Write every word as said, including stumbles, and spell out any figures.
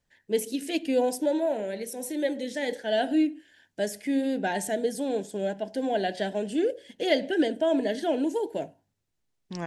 Mais ce qui fait qu'en ce moment, elle est censée même déjà être à la rue parce que bah, sa maison, son appartement, elle l'a déjà rendu et elle peut même pas emménager dans le nouveau, quoi. Ouais.